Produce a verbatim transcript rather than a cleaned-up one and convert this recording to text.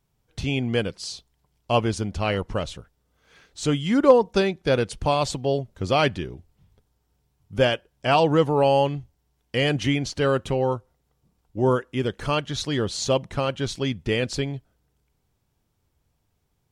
fifteen minutes of his entire presser. So you don't think that it's possible, because I do, that Al Riveron and Gene Steratore were either consciously or subconsciously dancing